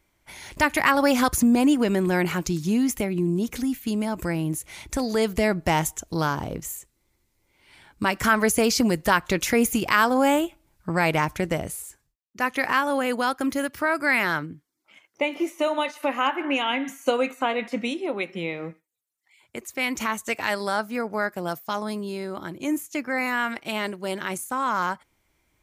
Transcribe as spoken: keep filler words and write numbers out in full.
Doctor Alloway helps many women learn how to use their uniquely female brains to live their best lives. My conversation with Doctor Tracy Alloway right after this. Doctor Alloway, welcome to the program. Thank you so much for having me. I'm so excited to be here with you. It's fantastic. I love your work. I love following you on Instagram. And when I saw